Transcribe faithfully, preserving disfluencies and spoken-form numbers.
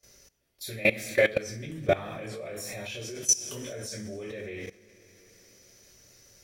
Zunächst fällt das Mitwa also als Herrschersitz und als Symbol der Welt.